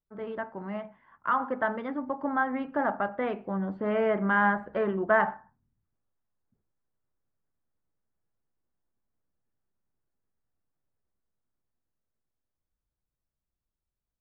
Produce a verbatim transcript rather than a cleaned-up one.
de ir a comer, aunque también es un poco más rica la parte de conocer más el lugar.